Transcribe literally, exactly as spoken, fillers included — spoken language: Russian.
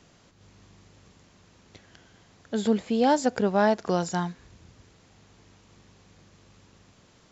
зульфия закрывает глаза